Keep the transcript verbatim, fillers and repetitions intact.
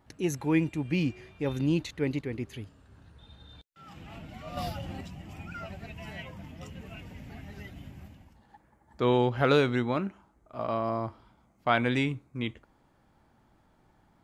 is going to be of NEET twenty twenty-three. So hello everyone, uh, finally NEET